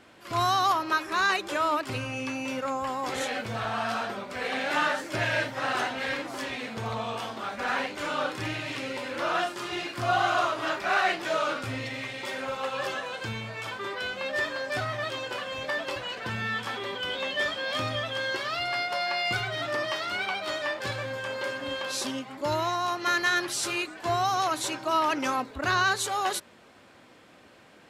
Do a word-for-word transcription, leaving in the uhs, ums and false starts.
Κόμαχα κι ο τύρος. Εργάτο κρέας πέθανε ψυχόμαχα κι ο τύρος, ψυχόμαχα κι ο τύρος. Σηκώμα να σηκώ, σηκώνει ο πράσος.